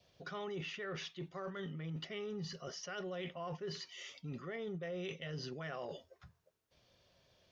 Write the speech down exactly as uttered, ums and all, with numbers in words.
County Sheriff's Department maintains a satellite office in Green Bay as well.